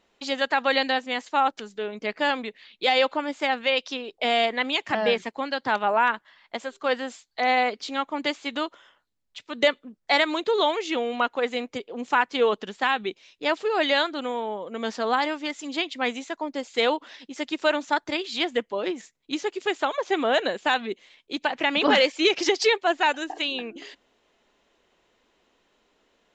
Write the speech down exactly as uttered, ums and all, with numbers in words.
Esses dias eu tava olhando as minhas fotos do intercâmbio, e aí eu comecei a ver que, é, na minha Ah, cabeça, quando eu tava lá, essas coisas, é, tinham acontecido, tipo, de- era muito longe uma coisa entre um fato e outro, sabe? E aí eu fui olhando no, no meu celular e eu vi assim, gente, mas isso aconteceu, isso aqui foram só três dias depois? Isso aqui foi só uma semana, sabe? E pa- pra mim parecia que já tinha passado, assim,